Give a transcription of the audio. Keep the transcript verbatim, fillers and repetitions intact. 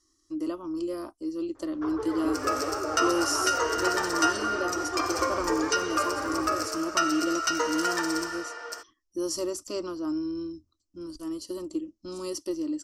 de la familia. Eso literalmente ya los, los animales y las mascotas para uno son eso, son, son la familia, la compañía, esos, esos seres que nos han, nos han hecho sentir muy especiales.